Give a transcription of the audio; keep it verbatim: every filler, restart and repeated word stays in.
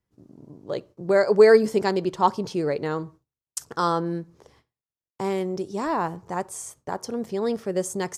like where where you think I may be talking to you right now. Um, and yeah, that's that's what I'm feeling for this next